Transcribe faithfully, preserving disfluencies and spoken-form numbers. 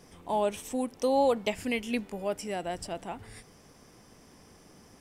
और फूड तो डेफ़िनेटली बहुत ही ज़्यादा अच्छा था।